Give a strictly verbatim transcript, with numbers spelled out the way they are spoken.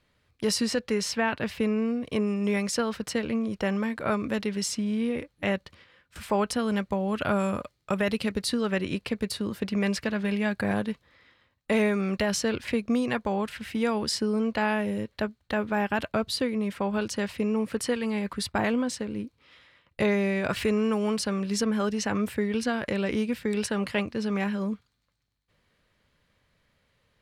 Jeg synes, at det er svært at finde en nuanceret fortælling i Danmark om, hvad det vil sige at få foretaget en abort, og, og hvad det kan betyde, og hvad det ikke kan betyde for de mennesker, der vælger at gøre det. Øhm, da jeg selv fik min abort for fire år siden, der, der, der var jeg ret opsøgende i forhold til at finde nogle fortællinger, jeg kunne spejle mig selv i. Øh, og finde nogen, som ligesom havde de samme følelser, eller ikke følelser omkring det, som jeg havde.